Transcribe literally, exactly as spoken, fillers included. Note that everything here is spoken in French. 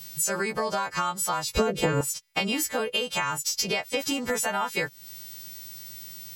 cerebral.com slash podcast and use code ACAST to get fifteen percent off your